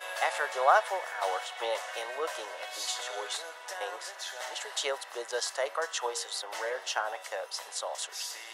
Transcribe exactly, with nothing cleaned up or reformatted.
After a delightful hour spent in looking at these choice things, Mister Childs bids us take our choice of some rare china cups and saucers.